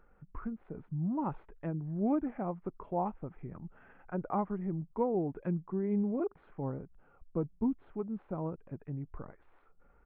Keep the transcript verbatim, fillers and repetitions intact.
The princess must and would have the cloth of him, and offered him gold and green woods for it, but Boots wouldn't sell it at any price.